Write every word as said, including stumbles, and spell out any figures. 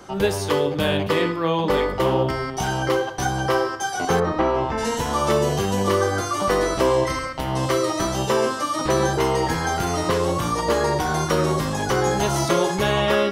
This old man came rolling home.